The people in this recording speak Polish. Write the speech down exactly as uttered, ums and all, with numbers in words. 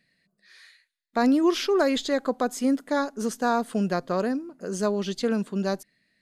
Pani Urszula jeszcze jako pacjentka została fundatorem, założycielem fundacji